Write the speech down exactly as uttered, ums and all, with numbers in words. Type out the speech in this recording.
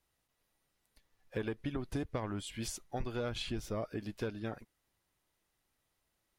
Elle est pilotée par le Suisse Andrea Chiesa et l'Italien